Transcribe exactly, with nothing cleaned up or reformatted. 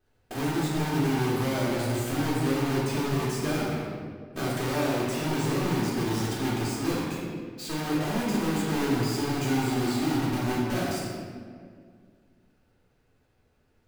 What is going to be required is the full flow of the teammates down. After all, a team is always good as its weakest link. So we're on to those wearing the same jersey as you who did best.